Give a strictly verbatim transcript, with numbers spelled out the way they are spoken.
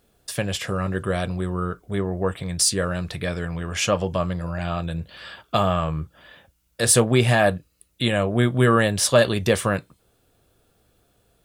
finished her undergrad, and we were we were working in C R M together, and we were shovel bumming around, and um, so we had, you know, we we were in slightly different